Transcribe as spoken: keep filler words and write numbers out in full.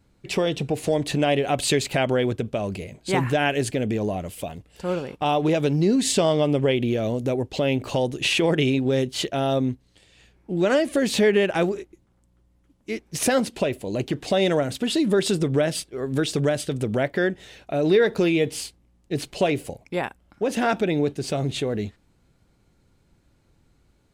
Victoria to perform tonight at Upstairs Cabaret with the Bell Game. So yeah. that is going to be a lot of fun. Totally. Uh, we have a new song on the radio that we're playing called Shorty, which um, when I first heard it, I w- it sounds playful, like you're playing around, especially versus the rest or versus the rest of the record. Uh, lyrically, it's it's playful. Yeah. What's happening with the song Shorty?